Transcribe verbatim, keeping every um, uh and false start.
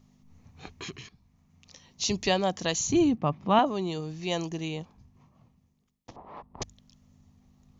Чемпионат России по плаванию в Венгрии.